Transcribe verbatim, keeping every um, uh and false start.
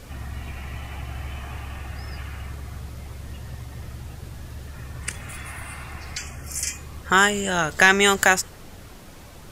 Ai, ó, caminhão caçador.